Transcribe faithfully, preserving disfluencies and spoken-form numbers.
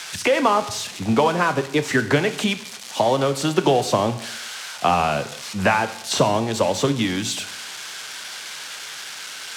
It's game ops. You can go and have it. If you're going to keep Hall and Oates as the goal song, uh, that song is also used